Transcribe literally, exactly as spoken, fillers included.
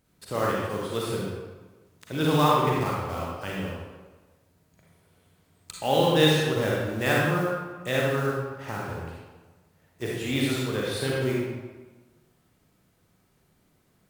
starting, folks, listen. And there's a lot we can talk about, I know. All of this would have never, ever happened if Jesus would have simply